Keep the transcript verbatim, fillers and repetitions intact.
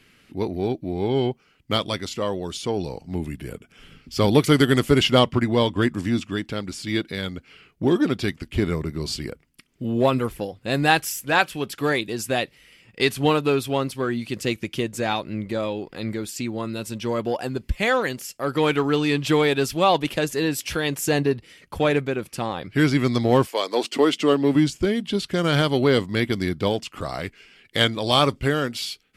Whoa, whoa, whoa. Not like a Star Wars Solo movie did. So it looks like they're going to finish it out pretty well. Great reviews, great time to see it, and we're going to take the kiddo to go see it. Wonderful. And that's that's what's great, is that it's one of those ones where you can take the kids out and go and go see one that's enjoyable, and the parents are going to really enjoy it as well because it has transcended quite a bit of time. Here's even the more fun. Those Toy Story movies, they just kind of have a way of making the adults cry, and a lot of parents